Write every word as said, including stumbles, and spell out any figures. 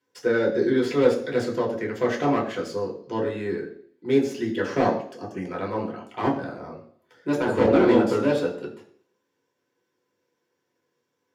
Det, det usla resultatet i den första matchen, så var det ju minst lika skönt att vinna den andra. Ja. Uh, Nästan skönare att vinna på det där sättet.